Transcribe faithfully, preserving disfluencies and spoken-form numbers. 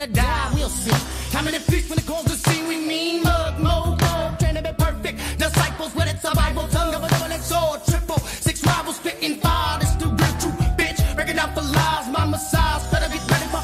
die, we'll see. How many fish when it calls to see we mean? Mug, mo, mo, trying to be perfect. Disciples with its survival tongue of a double-edged sword. Triple, six rivals spitting fire. This the real true bitch. Breaking out for lies, my massage. Better be ready for